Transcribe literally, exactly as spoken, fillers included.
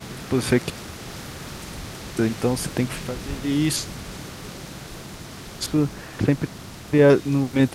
Você que... Então você tem que fazer isso. Isso sempre no momento